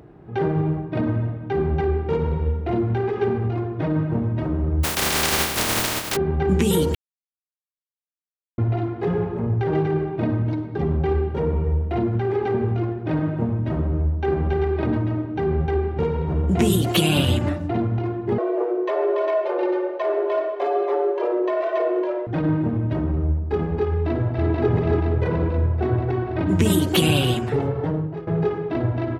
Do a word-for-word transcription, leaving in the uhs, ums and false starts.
Beat. B game. B game.